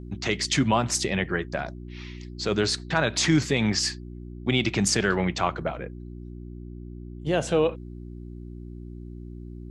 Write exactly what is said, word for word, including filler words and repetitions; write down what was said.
it takes two months to integrate that. So there's kind of two things we need to consider when we talk about it. Yeah, so